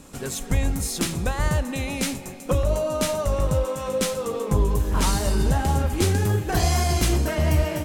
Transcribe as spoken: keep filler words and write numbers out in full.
There's been so many. Oh, I love you, baby.